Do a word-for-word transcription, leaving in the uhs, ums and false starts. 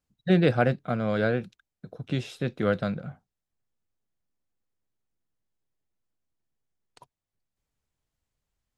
で、で、腫れ、あの、やれ、呼吸してって言われたんだ。